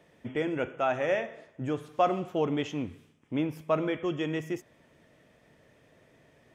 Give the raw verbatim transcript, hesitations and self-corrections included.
maintain रखता है जो स्पर्म फॉर्मेशन मींस स्पर्मेटोजेनेसिस